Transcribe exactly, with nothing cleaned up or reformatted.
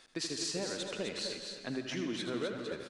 This is Sarah's place, and the Jew is her relative.